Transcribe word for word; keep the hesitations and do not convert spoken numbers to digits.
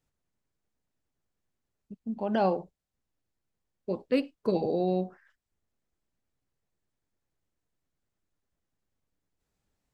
Không có đầu. Cổ tích, cổ